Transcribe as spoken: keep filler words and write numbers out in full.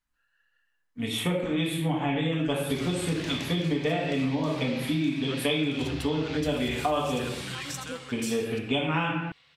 مش فاكر اسمه حاليا، بس قصة الفيلم ده إن هو كان فيه زي دكتور كده بيحاضر في الجامعة